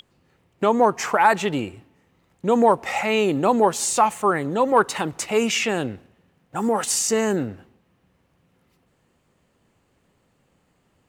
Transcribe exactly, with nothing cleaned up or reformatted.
No more tragedy, no more pain, no more suffering, no more temptation, no more sin.